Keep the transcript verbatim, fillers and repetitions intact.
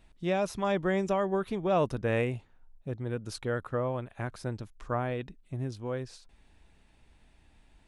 Yes, my brains are working well today, admitted the Scarecrow, an accent of pride in his voice.